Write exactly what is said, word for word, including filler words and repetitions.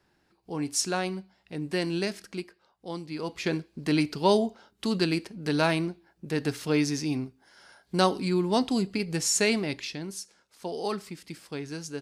on its line and then left click on the option delete row to delete the line that the phrase is in. Now you will want to repeat the same actions for all fifty phrases that